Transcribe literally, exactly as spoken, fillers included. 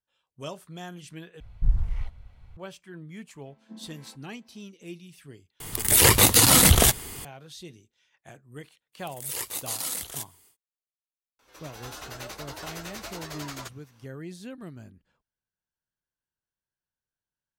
Wealth Management, Western Mutual since nineteen eighty-three. Nevada City at rick kalb dot com. Well, it's time for financial news with Gary Zimmerman.